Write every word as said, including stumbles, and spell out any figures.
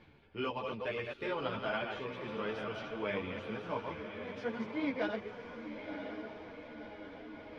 λόγω των τελευταίων αναταράξεων στις ροές ρωσικού αερίου στην Ευρώπη. Εξοχιστήκανε.